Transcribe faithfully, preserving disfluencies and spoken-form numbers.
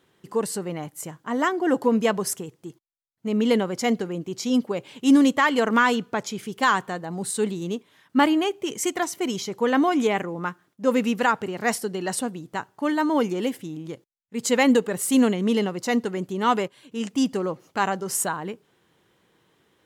di Corso Venezia, all'angolo con via Boschetti. Nel millenovecentoventicinque, in un'Italia ormai pacificata da Mussolini, Marinetti si trasferisce con la moglie a Roma, dove vivrà per il resto della sua vita con la moglie e le figlie, ricevendo persino nel millenovecentoventinove il titolo paradossale